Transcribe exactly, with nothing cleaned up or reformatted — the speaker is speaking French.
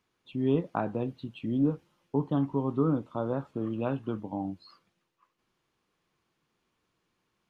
Situé à d'altitude, aucun cours d'eau ne traverse le village de Brans.